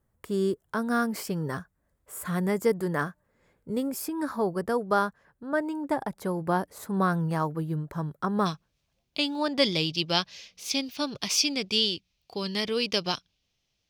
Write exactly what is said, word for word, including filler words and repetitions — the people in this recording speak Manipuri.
ꯀꯤ ꯑꯉꯥꯡꯁꯤꯡꯅ ꯁꯥꯟꯅꯖꯗꯨꯅ ꯅꯤꯡꯁꯤꯡꯍꯧꯒꯗꯧꯕ ꯃꯅꯤꯡꯗ ꯑꯆꯧꯕ ꯁꯨꯃꯥꯡ ꯌꯥꯎꯕ ꯌꯨꯝꯐꯝ ꯑꯃ ꯑꯩꯉꯣꯟꯗ ꯂꯩꯔꯤꯕ ꯁꯦꯟꯐꯝ ꯑꯁꯤꯅꯗꯤ ꯀꯣꯟꯅꯔꯣꯏꯗꯕ꯫